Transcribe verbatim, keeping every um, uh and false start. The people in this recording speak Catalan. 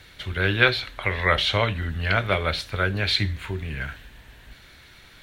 A les orelles el ressò llunyà de l'estranya simfonia.